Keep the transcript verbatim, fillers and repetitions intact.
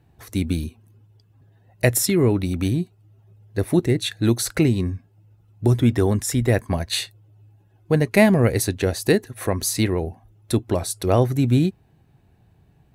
of D B. At zero D B, the footage looks clean, but we don't see that much. When the camera is adjusted from zero to plus twelve D B,